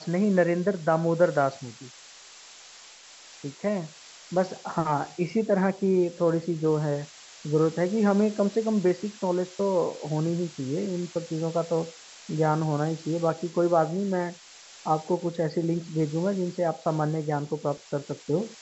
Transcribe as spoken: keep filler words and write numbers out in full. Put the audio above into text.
नहीं, नरेंद्र दामोदर दास मोदी। ठीक है, बस हाँ इसी तरह की थोड़ी सी जो है जरूरत है कि हमें कम से कम बेसिक नॉलेज तो होनी ही चाहिए, इन सब चीज़ों का तो ज्ञान होना ही चाहिए। बाकी कोई बात नहीं, मैं आपको कुछ ऐसे लिंक्स भेजूंगा जिनसे आप सामान्य ज्ञान को प्राप्त कर सकते हो।